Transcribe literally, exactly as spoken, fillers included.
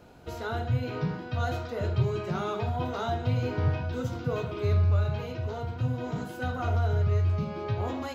शाली अष्टभुजाओं वाली दुष्टों के परी को तू संवार